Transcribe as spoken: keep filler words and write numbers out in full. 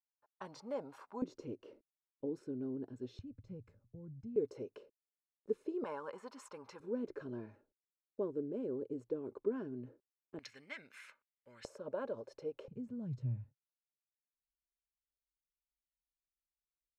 and nymph wood tick, also known as a sheep tick or deer tick. The female is a distinctive red color, while the male is dark brown, and the nymph or subadult tick is lighter.